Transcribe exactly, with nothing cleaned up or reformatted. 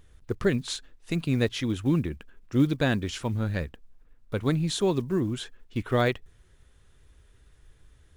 The prince, thinking that she was wounded, drew the bandage from her head, but when he saw the bruise, he cried,